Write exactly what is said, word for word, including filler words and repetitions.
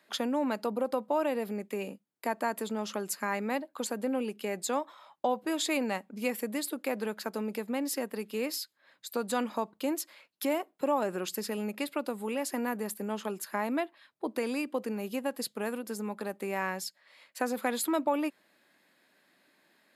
Ξενούμε τον πρωτοπόρο ερευνητή κατά της νόσου Αλτσχάιμερ, Κωνσταντίνο Λικέτζο, ο οποίος είναι διευθυντής του Κέντρου Εξατομικευμένης Ιατρικής στο John Hopkins και πρόεδρος της Ελληνικής Πρωτοβουλίας ενάντια στη νόσο Αλτσχάιμερ, που τελεί υπό την αιγίδα της Προέδρου της Δημοκρατίας. Σας ευχαριστούμε πολύ.